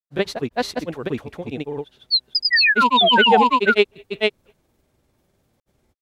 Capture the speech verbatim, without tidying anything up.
Basically, that's when we're really twenty in the world.